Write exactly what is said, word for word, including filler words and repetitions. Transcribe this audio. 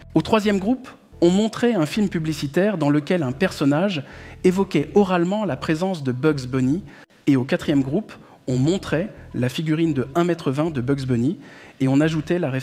Au troisième groupe, on montrait un film publicitaire dans lequel un personnage évoquait oralement la présence de Bugs Bunny. Et au quatrième groupe, on montrait la figurine de un mètre vingt de Bugs Bunny et on ajoutait la référence